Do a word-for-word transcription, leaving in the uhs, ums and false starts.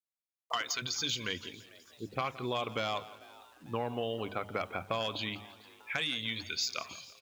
All right, so decision making. We talked a lot about normal, we talked about pathology. How do you use this stuff?